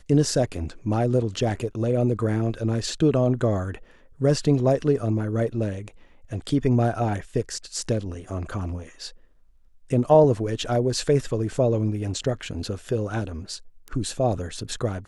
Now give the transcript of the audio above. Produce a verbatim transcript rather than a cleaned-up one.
In a second, my little jacket lay on the ground, and I stood on guard, resting lightly on my right leg, and keeping my eye fixed steadily on Conway's. In all of which I was faithfully following the instructions of Phil Adams, whose father subscribed